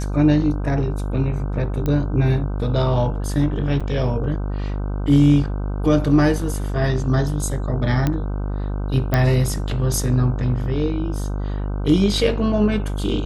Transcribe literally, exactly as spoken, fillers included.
quando a gente está ali disponível para toda, né, toda obra, sempre vai ter obra. E quanto mais você faz, mais você é cobrado. E parece que você não tem vez. E chega um momento que